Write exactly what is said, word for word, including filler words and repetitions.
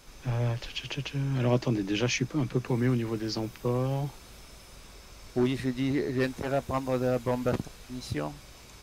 Euh, tcha, tcha, tcha. Alors attendez, déjà je suis un peu paumé au niveau des emports. Oui, je dis, j'ai intérêt à prendre de la bombe à munition.